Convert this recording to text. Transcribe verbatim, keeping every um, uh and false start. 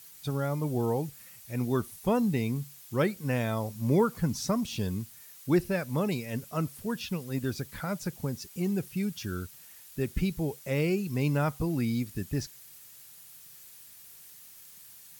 around the world, and we're funding right now more consumption with that money. And unfortunately, there's a consequence in the future that people, A, may not believe that this